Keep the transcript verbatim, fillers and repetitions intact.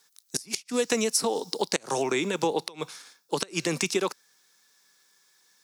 Zjišťujete něco o té roli nebo o, tom, o té identitě,